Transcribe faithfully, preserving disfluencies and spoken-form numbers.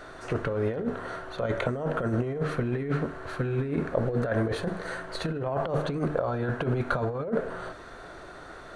tutorial, so I cannot continue fully fully about the animation. Still lot of things are yet to be covered.